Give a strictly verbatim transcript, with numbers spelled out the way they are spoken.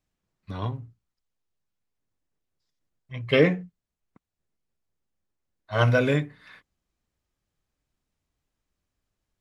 ¿no? ¿Qué? Ándale.